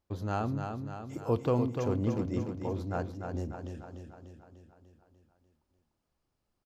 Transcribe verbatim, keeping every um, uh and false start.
poznám o tom, čo nikdy poznať nebudem.